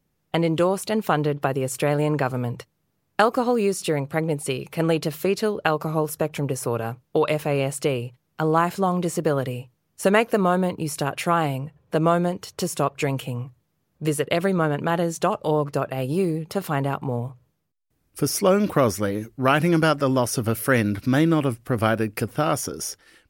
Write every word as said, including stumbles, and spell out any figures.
and endorsed and funded by the Australian Government. Alcohol use during pregnancy can lead to fetal alcohol spectrum disorder, or F A S D, a lifelong disability. So make the moment you start trying the moment to stop drinking. Visit every moment matters dot org dot a u to find out more. For Sloane Crosley, writing about the loss of a friend may not have provided catharsis,